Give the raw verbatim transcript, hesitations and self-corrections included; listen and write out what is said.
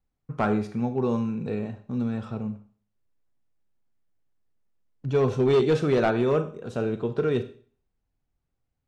país, que no me acuerdo dónde, dónde me dejaron. Yo subí, yo subí el avión, o sea, el helicóptero y